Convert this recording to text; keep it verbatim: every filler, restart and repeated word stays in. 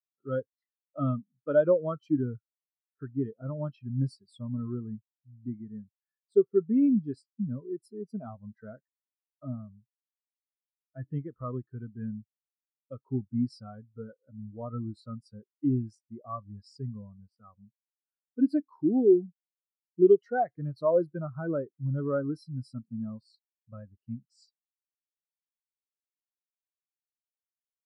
right? Um, but I don't want you to forget it. I don't want you to miss it. So I'm going to really dig it in. So for being just, you know, it's it's an album track. Um, I think it probably could have been a cool B-side, but I mean, Waterloo Sunset is the obvious single on this album. But it's a cool little track, and it's always been a highlight whenever I listen to something else by the Kinks.